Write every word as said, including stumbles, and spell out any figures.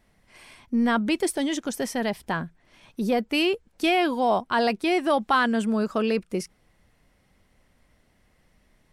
να μπείτε στο News είκοσι τέσσερα επτά. Γιατί και εγώ, αλλά και εδώ ο Πάνος μου, ο ηχολήπτης,